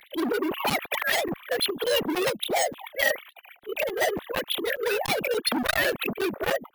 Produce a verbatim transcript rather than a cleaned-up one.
and when you have time, such a give me a chance, sis, because unfortunately I go to work to do good.